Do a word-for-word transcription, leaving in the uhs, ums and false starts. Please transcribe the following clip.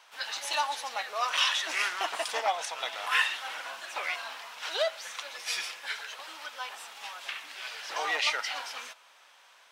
C'est la rançon de la gloire. C'est la rançon de la gloire. Sorry. Oops. Who would like some water? Oh yeah, sure.